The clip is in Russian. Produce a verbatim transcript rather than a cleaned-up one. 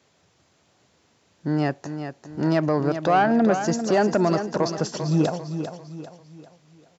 Нет, нет, не был виртуальным ассистентом, он их просто съел.